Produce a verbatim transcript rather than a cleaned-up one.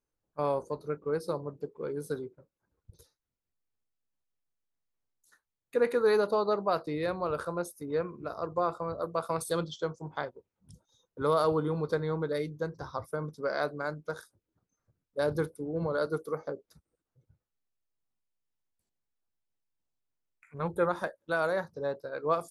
اه، فترة كويسة ومدة كويسة ليها. كده كده ايه ده، تقعد أربع أيام ولا خمس أيام؟ لا، أربعة خمس أربع خمس أيام أنت مش هتعمل فيهم حاجة. اللي هو أول يوم وتاني يوم العيد ده أنت حرفيا بتبقى قاعد معندخ، لا قادر تقوم ولا قادر تروح حتة. أنا ممكن أروح، لا أريح ثلاثة الوقفة.